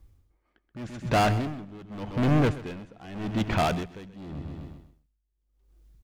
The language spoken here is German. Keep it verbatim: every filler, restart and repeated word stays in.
Bis dahin wird noch mindestens eine Dekade vergehen.